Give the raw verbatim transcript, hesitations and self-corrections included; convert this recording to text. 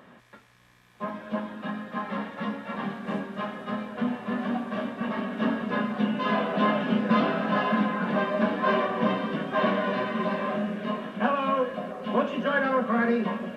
Hello, won't you join our party?